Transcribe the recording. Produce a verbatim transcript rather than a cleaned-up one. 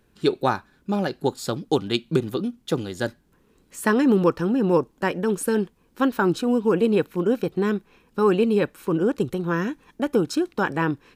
hiệu quả, mang lại cuộc sống ổn định bền vững cho người dân. Sáng ngày mùng một tháng mười một tại Đông Sơn, Văn phòng Trung ương Hội Liên hiệp Phụ nữ Việt Nam và Hội Liên hiệp Phụ nữ tỉnh Thanh Hóa đã tổ chức tọa đàm